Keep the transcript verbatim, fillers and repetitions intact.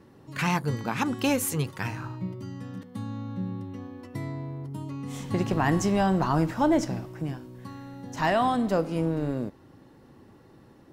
가야금과 함께 했으니까요. 이렇게 만지면 마음이 편해져요. 그냥 자연적인